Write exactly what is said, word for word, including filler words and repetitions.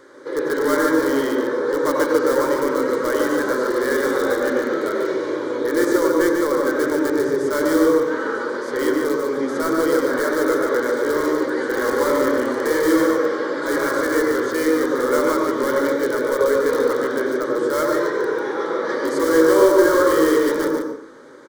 Este lugar es de un papel protagónico en nuestro país en la seguridad y la soberanía militar. En ese contexto entendemos que es necesario seguir profundizando y ampliando la cooperación de la U A M y el Ministerio. Hay una serie de proyectos, programas que probablemente el acuerdo este nos permite desarrollar. Y sobre todo creo que